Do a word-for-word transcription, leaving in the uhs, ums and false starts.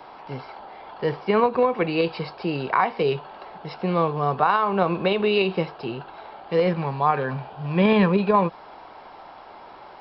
This, the Steel Locomotive or the H S T? I say the Steel Locomotive, but I don't know, maybe H S T. It is more modern. Man, we going